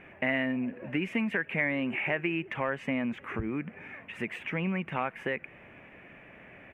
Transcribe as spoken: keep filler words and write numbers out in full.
And these things are carrying heavy tar sands crude, which is extremely toxic.